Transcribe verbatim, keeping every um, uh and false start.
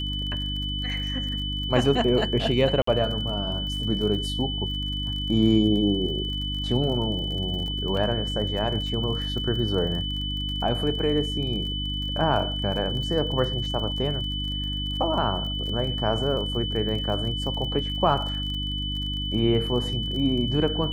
Mas eu, eu, eu cheguei a trabalhar numa distribuidora de suco e tinha um, um, eu era estagiário e tinha o meu supervisor, né? Aí eu falei pra ele assim, ah, cara, não sei a conversa que a gente tava tendo. Falar, ah, lá em casa, eu falei pra ele, lá em casa a gente só compra de quatro. E ele falou assim, e dura quanto